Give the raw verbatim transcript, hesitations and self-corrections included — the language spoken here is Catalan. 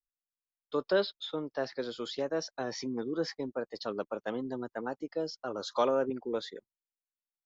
Totes són tasques associades a assignatures que imparteix el Departament de Matemàtiques a l'Escola de Vinculació.